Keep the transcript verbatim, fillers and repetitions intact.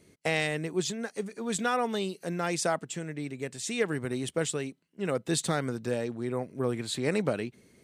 And it was it was not only a nice opportunity to get to see everybody, especially, you know, at this time of the day, we don't really get to see anybody.